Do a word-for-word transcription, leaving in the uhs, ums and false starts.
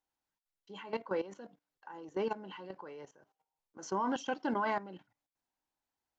في حاجة كويسة عايزاه يعمل حاجة كويسة، بس هو مش شرط إن هو يعملها.